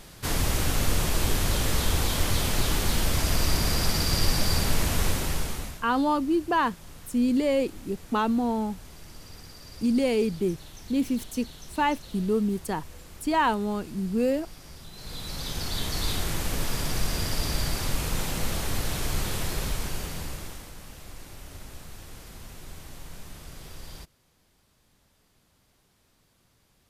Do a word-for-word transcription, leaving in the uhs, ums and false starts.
Àwọn gbígbà ti ilé ìpamọ́ ilẹ̀-èdè ní fifty-five kìlómítà tí àwọn ìwé